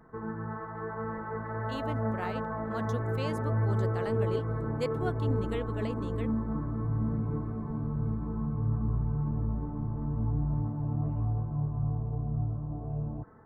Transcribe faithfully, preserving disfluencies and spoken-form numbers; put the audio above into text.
Eventbrite மற்றும் Facebook போன்ற தளங்களில் நெட்வொர்க்கிங் நிகழ்வுகளை நீங்கள்